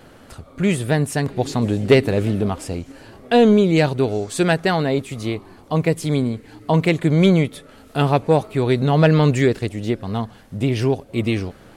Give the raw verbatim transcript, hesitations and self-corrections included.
Plus vingt-cinq pour cent de dette à la ville de Marseille. Un milliard d'euros. Ce matin, on a étudié en catimini, en quelques minutes, un rapport qui aurait normalement dû être étudié pendant des jours et des jours.